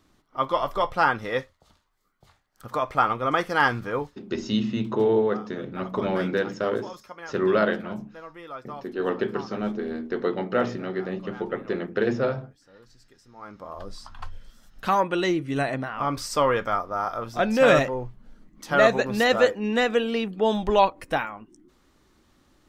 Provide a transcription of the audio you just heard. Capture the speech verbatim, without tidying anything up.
I've got I've got a plan here. I've got a plan. I'm going to make an anvil. Específico, este, no es como vender, ¿sabes? Celulares, ¿no? Este, que cualquier persona te, te puede comprar, sino que tenés que enfocarte en empresas. Can't believe you let him out. I'm sorry about that. It was a I knew terrible, it. Terrible never, mistake. never, never leave one block down.